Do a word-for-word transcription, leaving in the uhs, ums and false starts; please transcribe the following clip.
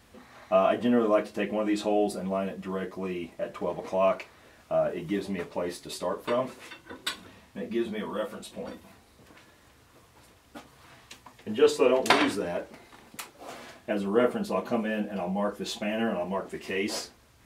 Uh, I generally like to take one of these holes and line it directly at twelve o'clock. Uh, it gives me a place to start from, and it gives me a reference point. And just so I don't lose that, as a reference, I'll come in and I'll mark the spanner and I'll mark the case.